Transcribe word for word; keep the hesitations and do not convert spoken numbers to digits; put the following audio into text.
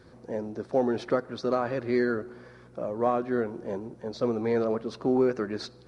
And the former instructors that I had here, uh, Roger and, and, and some of the men that I went to school with, are just